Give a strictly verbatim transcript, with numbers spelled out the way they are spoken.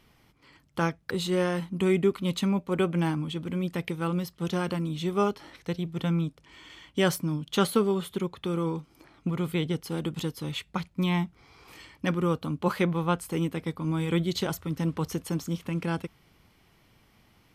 takže dojdu k něčemu podobnému, že budu mít taky velmi spořádaný život, který bude mít jasnou časovou strukturu, budu vědět, co je dobře, co je špatně, nebudu o tom pochybovat, stejně tak jako moji rodiče, aspoň ten pocit jsem z nich tenkrát